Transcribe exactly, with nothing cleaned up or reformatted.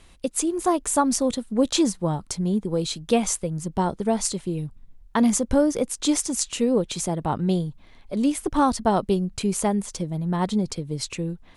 It seems like some sort of witch's work to me, the way she guessed things about the rest of you. And I suppose it's just as true what she said about me. At least the part about being too sensitive and imaginative is true.